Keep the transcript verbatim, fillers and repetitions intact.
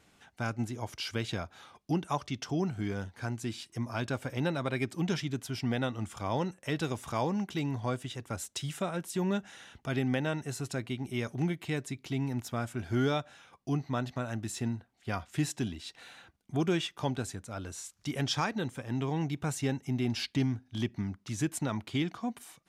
werden sie oft schwächer. Und auch die Tonhöhe kann sich im Alter verändern, aber da gibt es Unterschiede zwischen Männern und Frauen. Ältere Frauen klingen häufig etwas tiefer als junge. Bei den Männern ist es dagegen eher umgekehrt. Sie klingen im Zweifel höher und manchmal ein bisschen, ja, fistelig. Wodurch kommt das jetzt alles? Die entscheidenden Veränderungen, die passieren in den Stimmlippen. Die sitzen am Kehlkopf,